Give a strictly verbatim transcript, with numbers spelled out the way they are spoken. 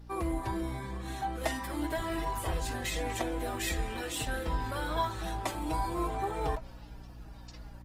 旅途的人在城市中丢失了什么？